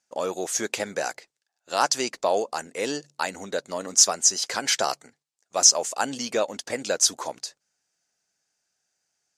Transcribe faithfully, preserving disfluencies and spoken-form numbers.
Euro für Kemberg. Radwegbau an L hundertneunundzwanzig kann starten. Was auf Anlieger und Pendler zukommt.